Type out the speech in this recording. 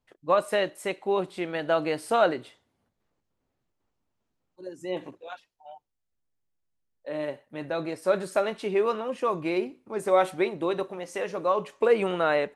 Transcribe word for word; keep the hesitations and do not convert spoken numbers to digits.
Gosta, você curte Metal Gear Solid? Por exemplo, que eu acho é, Metal Gear Solid, o Silent Hill eu não joguei, mas eu acho bem doido. Eu comecei a jogar o de Play um na época.